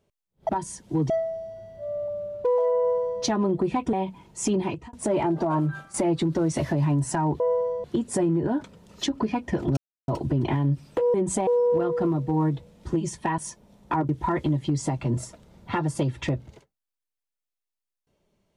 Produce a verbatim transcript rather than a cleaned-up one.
Bus will be... Chào mừng quý khách lê, xin hãy thắt dây an toàn, xe chúng tôi sẽ khởi hành sau ít giây nữa. Chúc quý khách thượng lộ bình an. Lên xe, welcome aboard, please fast, I'll depart in a few seconds. Have a safe trip.